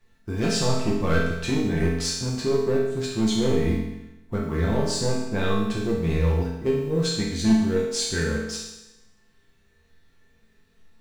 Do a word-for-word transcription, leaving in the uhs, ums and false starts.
This occupied the two mates until breakfast was ready, when we all sat down to the meal in most exuberant spirits.